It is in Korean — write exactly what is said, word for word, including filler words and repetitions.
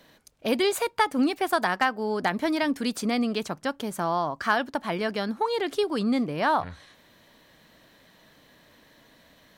애들 셋 다 독립해서 나가고 남편이랑 둘이 지내는 게 적적해서 가을부터 반려견 홍이를 키우고 있는데요. 음.